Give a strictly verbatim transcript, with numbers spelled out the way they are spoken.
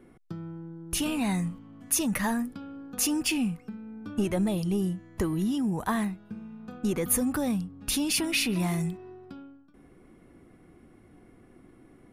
天然、健康、精致，你的美丽独一无二，你的尊贵天生使然。